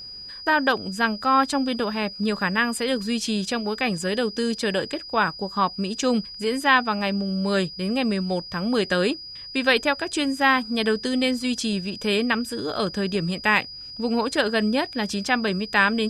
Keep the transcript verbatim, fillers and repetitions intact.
Dao động giằng co trong biên độ hẹp nhiều khả năng sẽ được duy trì trong bối cảnh giới đầu tư chờ đợi kết quả cuộc họp Mỹ-Trung diễn ra vào ngày mười đến ngày mười một tháng mười tới. Vì vậy, theo các chuyên gia, nhà đầu tư nên duy trì vị thế nắm giữ ở thời điểm hiện tại. Vùng hỗ trợ gần nhất là chín trăm bảy mươi tám đến